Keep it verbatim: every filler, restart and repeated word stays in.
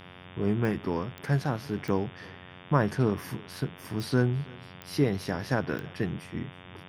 为美国堪萨斯州麦克弗森县辖下的镇区。